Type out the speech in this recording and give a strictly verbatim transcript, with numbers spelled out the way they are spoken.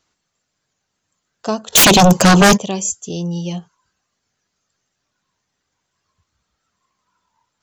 Как черенковать растения.